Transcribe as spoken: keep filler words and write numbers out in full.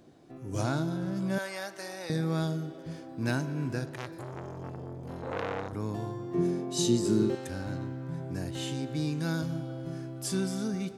我が家ではなんだか心静かな日々が続いて